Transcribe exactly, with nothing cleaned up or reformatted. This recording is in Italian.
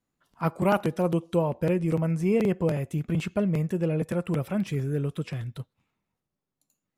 Ha curato e tradotto opere di romanzieri e poeti, principalmente della letteratura francese dell'Ottocento.